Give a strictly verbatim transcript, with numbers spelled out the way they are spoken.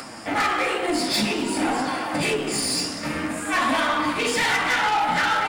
My name is Jesus. Peace. He said, I got all power